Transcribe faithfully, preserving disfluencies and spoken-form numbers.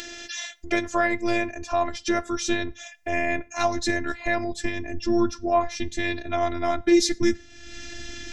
Ben Franklin and Thomas Jefferson and Alexander Hamilton and George Washington and on and on. Basically,